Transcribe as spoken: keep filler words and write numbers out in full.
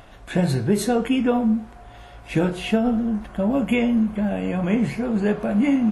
Przez wysoki dom się od siodła okienka, ja myślał, że panienka